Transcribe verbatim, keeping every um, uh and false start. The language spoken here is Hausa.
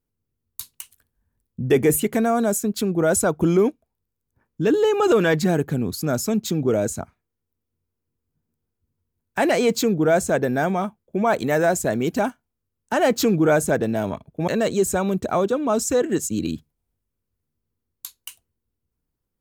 Da gaske Kanawa na son cin gurasa kullum? Lallai mazauna jihar Kano suna son cin gurasa. Ana iya cin gurasa da nama, kuma a ina za a same ta? Ana cin gurasa da nama, kuma ana iya samun ta a wajen masu sayar da tsire.